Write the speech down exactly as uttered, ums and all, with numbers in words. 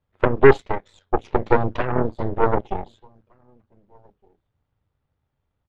from districts which contain towns and villages.